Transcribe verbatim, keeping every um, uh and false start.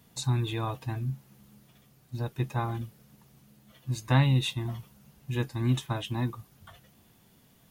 "Co sądzi o tem?" zapytałem. "Zdaje się, że to nic ważnego."